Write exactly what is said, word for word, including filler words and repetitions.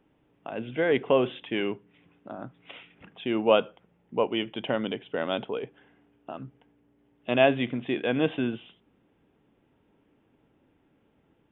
uh, is very close to uh, to what what we've determined experimentally. Um, and as you can see, and this is